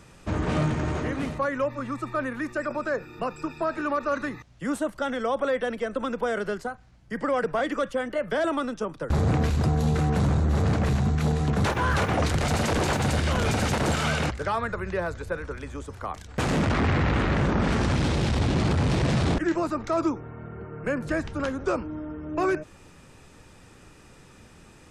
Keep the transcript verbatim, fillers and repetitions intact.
Evening five లోపు Yusuf Khan release చేయకపోతే మా తుపాకీలు మాట్లాడుతాయి. యూసుఫ్ ఖాన్ లోపలేయడానికి ఎంతమంది పోయారో తెలుసా? ఇప్పుడు వాడు బయటకు వచ్చాయంటే వేల మందిని చంపుతాడు. The government of India has decided to release Yusuf Khan. ఇది మోసం కాదు, మేము చేస్తున్న యుద్ధం పవిత్ర.